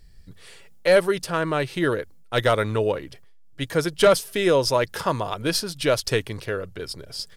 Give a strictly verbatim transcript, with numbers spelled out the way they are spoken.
Every time I hear it, I got annoyed because it just feels like, come on, this is just taking care of business.